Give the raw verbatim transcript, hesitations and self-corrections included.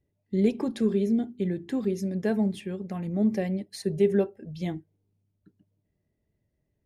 L'écotourisme et le tourisme d'aventure dans les montagnes se développent bien.